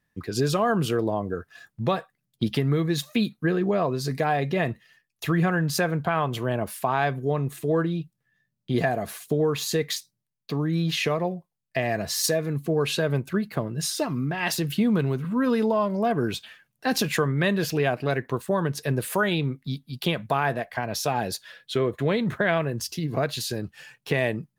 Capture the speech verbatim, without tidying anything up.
because his arms are longer, but he can move his feet really well. This is a guy, again, three hundred seven pounds, ran a five one forty. He had a four six three shuttle and a seven four seven three cone. This is a massive human with really long levers. That's a tremendously athletic performance, and the frame, you, you can't buy that kind of size. So if Duane Brown and Steve Hutchison can